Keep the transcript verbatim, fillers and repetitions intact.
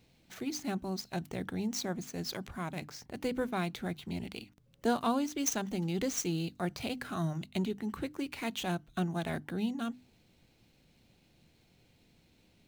free samples of their green services or products that they provide to our community. There'll always be something new to see or take home, and you can quickly catch up on what our green non-